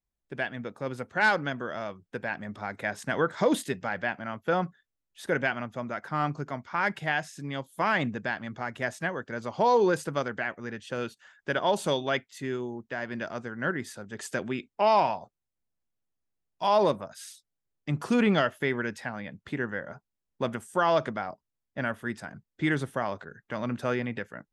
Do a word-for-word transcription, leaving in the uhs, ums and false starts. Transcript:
The Batman Book Club is a proud member of the Batman Podcast Network, hosted by Batman on Film. Just go to batman on film dot com, click on podcasts, and you'll find the Batman Podcast Network that has a whole list of other Bat-related shows that also like to dive into other nerdy subjects that we all, all of us, including our favorite Italian, Peter Vera, love to frolic about in our free time. Peter's a frolicker. Don't let him tell you any different.